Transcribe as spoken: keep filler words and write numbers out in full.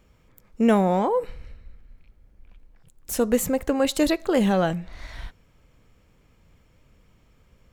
No, co bychom k tomu ještě řekli, hele?